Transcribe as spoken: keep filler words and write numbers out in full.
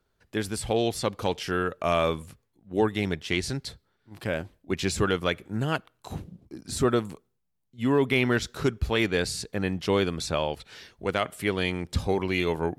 there's this whole subculture of war game adjacent. Okay. Which is sort of like not sort of Eurogamers could play this and enjoy themselves without feeling totally over